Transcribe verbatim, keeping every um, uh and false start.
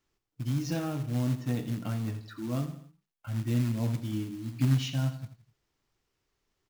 Dieser wohnte in einem Turm, an dem noch die Liegenschaft